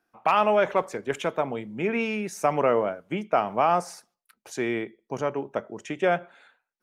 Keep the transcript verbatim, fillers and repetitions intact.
Pánové, chlapci a děvčata, moji milí samurajové, vítám vás při pořadu Tak určitě.